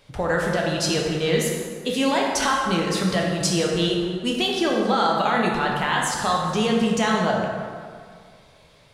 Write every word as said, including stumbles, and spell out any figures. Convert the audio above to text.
Porter for W T O P News. If you like top news from W T O P, we think you'll love our new podcast called D M V Download.